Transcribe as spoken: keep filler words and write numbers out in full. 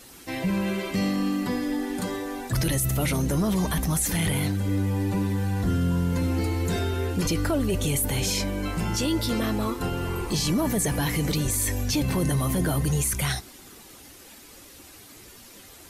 które stworzą domową atmosferę. Gdziekolwiek jesteś. Dzięki, mamo. Zimowe zapachy Breeze. Ciepło domowego ogniska.